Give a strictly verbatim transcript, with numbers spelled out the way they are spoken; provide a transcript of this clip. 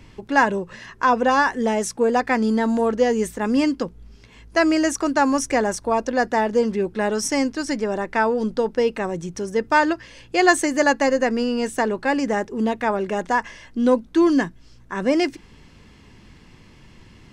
Claro, habrá la Escuela Canina Amor de adiestramiento. También les contamos que a las cuatro de la tarde en Río Claro Centro se llevará a cabo un tope de caballitos de palo y a las seis de la tarde también en esta localidad una cabalgata nocturna a beneficio